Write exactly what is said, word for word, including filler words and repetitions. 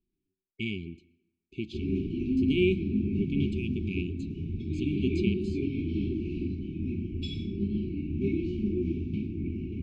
and pitching. Today, we're going to do the bend. See the tips.